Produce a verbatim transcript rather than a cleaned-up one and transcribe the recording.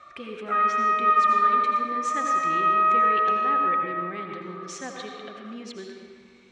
gave rise in the Duke's mind to the necessity of a very elaborate memorandum on the subject of amusement